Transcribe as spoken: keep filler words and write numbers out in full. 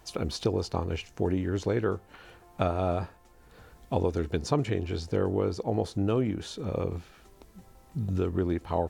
I'm still astonished forty years later, uh, although there's been some changes, there was almost no use of the really powerful